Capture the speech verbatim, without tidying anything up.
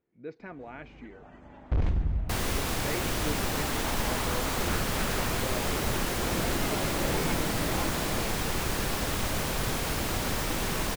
this time last year.